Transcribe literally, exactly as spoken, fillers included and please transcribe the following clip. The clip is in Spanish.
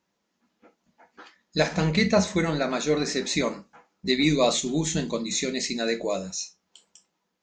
Las tanquetas fueron la mayor decepción, debido a su uso en condiciones inadecuadas.